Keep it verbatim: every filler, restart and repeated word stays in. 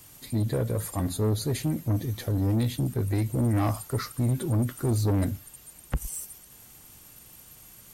Lieder der französischen und italienischen Bewegung nachgespielt und gesungen.